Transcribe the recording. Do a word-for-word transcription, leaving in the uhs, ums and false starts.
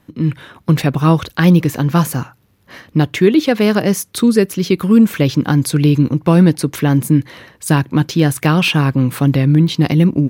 und verbraucht einiges an Wasser. Natürlicher wäre es, zusätzliche Grünflächen anzulegen und Bäume zu pflanzen, sagt Matthias Garschagen von der Münchner L M U.